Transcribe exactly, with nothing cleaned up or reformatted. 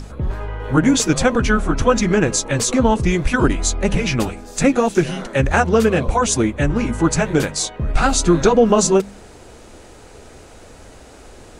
Reduce the temperature for twenty minutes and skim off the impurities occasionally. Take off the heat and add lemon and parsley and leave for ten minutes. Pass through double muslin.